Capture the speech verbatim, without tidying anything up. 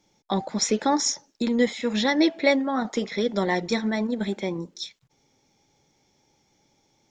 En conséquence, ils ne furent jamais pleinement intégrés dans la Birmanie britannique.